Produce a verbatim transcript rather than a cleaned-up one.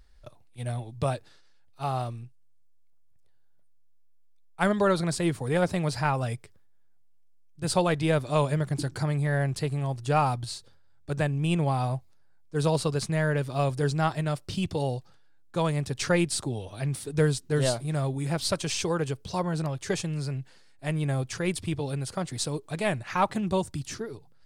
you know, but um, I remember what I was going to say before. The other thing was how, like, this whole idea of, oh, immigrants are coming here and taking all the jobs, but then meanwhile, there's also this narrative of there's not enough people going into trade school, and f- there's, there's, yeah. you know, we have such a shortage of plumbers and electricians and, and, you know, tradespeople in this country. So again, how can both be true?